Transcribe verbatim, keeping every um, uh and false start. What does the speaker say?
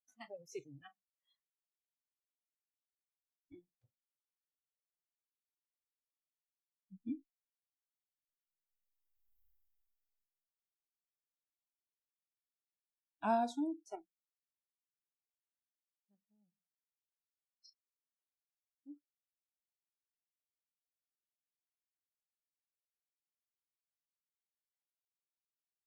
사랑스럽나? 응. 응. 아, 진짜. 응. 응?